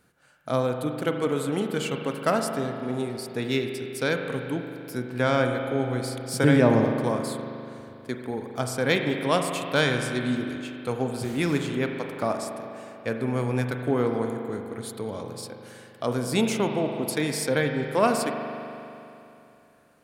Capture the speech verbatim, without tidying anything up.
Але тут треба розуміти, що подкасти, як мені здається, це продукт для якогось середнього класу. Типу, а середній клас читає The Village. Того в The Village є подкасти. Я думаю, вони такою логікою користувалися. Але з іншого боку, цей середній клас,